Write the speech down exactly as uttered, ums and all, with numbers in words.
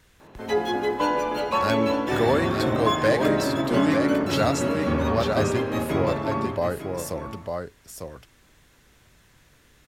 I'm going to go back to doing just what I did before. I did before the bar sword.